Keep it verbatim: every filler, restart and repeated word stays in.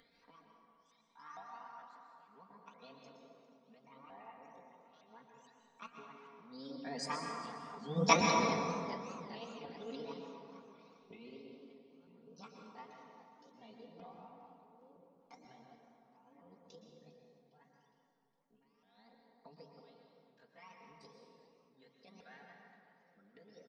Rồi xong, tránh công việc của mình thực ra cũng chỉ duyệt chân mình đứng giữa